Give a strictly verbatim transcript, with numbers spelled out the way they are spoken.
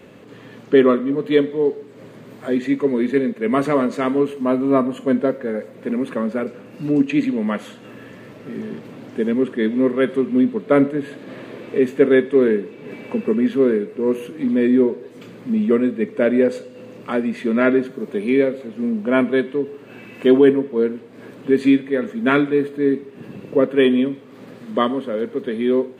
pero al mismo tiempo, ahí sí, como dicen, entre más avanzamos, más nos damos cuenta que tenemos que avanzar muchísimo más. Eh, tenemos que unos retos muy importantes, este reto de compromiso de dos y medio millones de hectáreas adicionales protegidas es un gran reto. Qué bueno poder decir que al final de este cuatrenio vamos a haber protegido